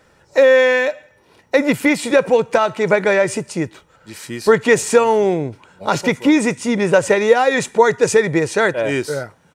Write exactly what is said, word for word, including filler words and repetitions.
É, é difícil de apontar quem vai ganhar esse título. Difícil. Porque são, acho que quinze times da Série A e o Sport da Série B, certo? É. Isso. É.